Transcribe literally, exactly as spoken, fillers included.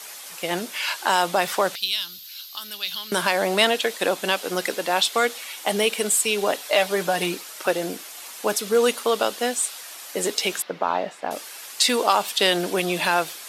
again, uh, by four p.m. On the way home, the hiring manager could open up and look at the dashboard, and they can see what everybody put in. What's really cool about this is it takes the bias out. Too often when you have